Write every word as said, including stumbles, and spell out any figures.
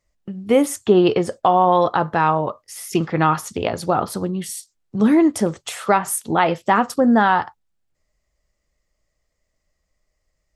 this gate is all about synchronicity as well. So when you s- learn to trust life, that's when that